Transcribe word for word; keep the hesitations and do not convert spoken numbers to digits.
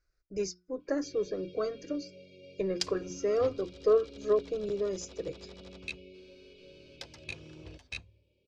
Disputa sus encuentros en el Coliseo Doctor Roque Nido Estrella.